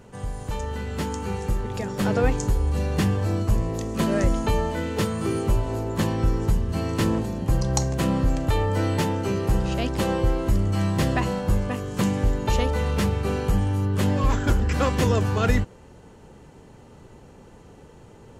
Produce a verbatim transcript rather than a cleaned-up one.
Good girl. Other way. Good. Shake. Back. Back. Shake. Oh, a couple of buddy.